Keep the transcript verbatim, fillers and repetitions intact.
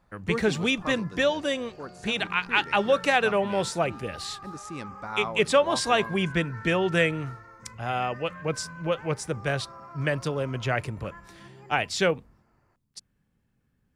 Because we've been building, Pete, I, I look at it almost like this. It, it's almost like we've been building, uh, what, what's, what, what's the best mental image I can put? All right, so